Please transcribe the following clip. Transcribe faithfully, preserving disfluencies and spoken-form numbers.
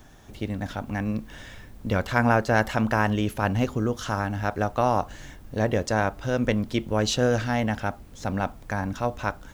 ทีนึงนะครับงั้นเดี๋ยวทางเราจะทำการรีฟันให้คุณลูกค้านะครับแล้วก็แล้วเดี๋ยวจะเพิ่มเป็นกิฟต์วอยเชอร์ให้นะครับสำหรับการเข้าพัก